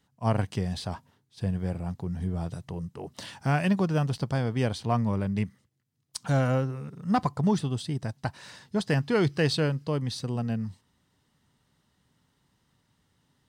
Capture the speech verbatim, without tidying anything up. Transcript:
arkeensa sen verran, kun hyvältä tuntuu. Ää, ennen kuin otetaan tuosta päivän vieressä langoille, niin ää, napakka muistutus siitä, että jos teidän työyhteisöön toimisi sellainen